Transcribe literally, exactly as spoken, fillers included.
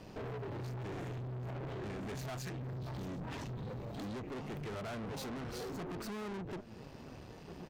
este, desfase y, y yo creo que quedará en dos semanas. Aproximadamente